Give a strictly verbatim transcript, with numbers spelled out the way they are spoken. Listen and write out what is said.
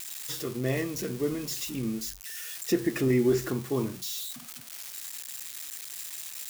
of men's and women's teams, typically with components.